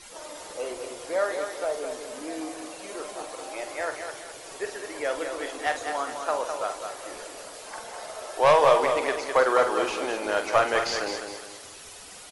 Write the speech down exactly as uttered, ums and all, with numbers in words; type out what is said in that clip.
a, a very exciting new computer company and area. This is the uh, LiquidVision X one telescope computer. Well, uh, we think it's quite a revolution in uh, trimix and